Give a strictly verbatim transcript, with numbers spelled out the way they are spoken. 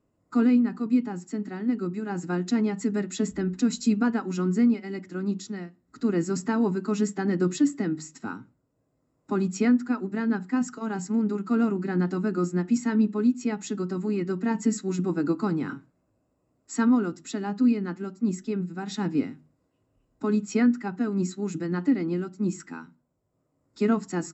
Kolejna kobieta z Centralnego Biura Zwalczania Cyberprzestępczości bada urządzenie elektroniczne, które zostało wykorzystane do przestępstwa. Policjantka ubrana w kask oraz mundur koloru granatowego z napisami Policja przygotowuje do pracy służbowego konia. Samolot przelatuje nad lotniskiem w Warszawie. Policjantka pełni służbę na terenie lotniska. Kierowca z